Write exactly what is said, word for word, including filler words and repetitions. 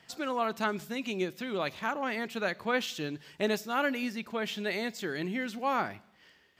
I spent a lot of time thinking it through, like, how do I answer that question? And it's not an easy question to answer, and here's why.